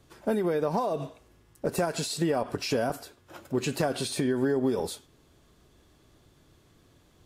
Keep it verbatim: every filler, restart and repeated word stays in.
Anyway, the hub attaches to the output shaft, which attaches to your rear wheels.